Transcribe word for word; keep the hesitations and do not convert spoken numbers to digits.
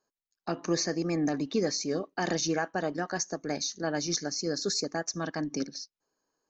El procediment de liquidació es regirà per allò que estableix la legislació de societats mercantils.